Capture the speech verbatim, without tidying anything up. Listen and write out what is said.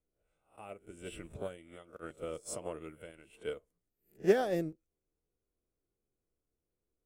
odd position playing younger into somewhat of an advantage too. Yeah, and